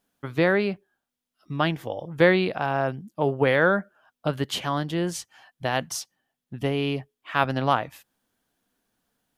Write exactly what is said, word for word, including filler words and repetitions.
very mindful, very uh, aware of the challenges that they have in their life.